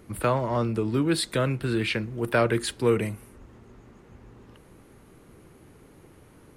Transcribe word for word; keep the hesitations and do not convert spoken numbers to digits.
and fell on the Lewis gun position without exploding.